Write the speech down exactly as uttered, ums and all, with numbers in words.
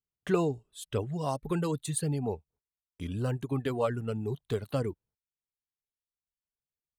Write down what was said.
ఇంట్లో స్టవ్ ఆపకుండా వచ్చేసానేమో. ఇల్లంటుకుంటే వాళ్ళు నన్ను తిడతారు.